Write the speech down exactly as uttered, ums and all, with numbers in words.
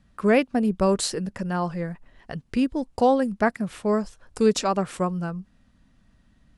Great many boats in the canal here, and people calling back and forth to each other from them.